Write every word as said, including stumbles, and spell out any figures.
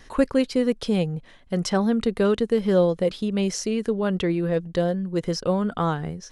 quickly to the king, and tell him to go to the hill, that he may see the wonder you have done with his own eyes.